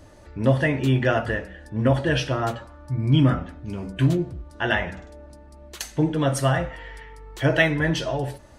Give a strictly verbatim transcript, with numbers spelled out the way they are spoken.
Noch dein Ehegatte, noch der Staat, niemand, nur du alleine. Punkt Nummer zwei, hört dein Mensch auf,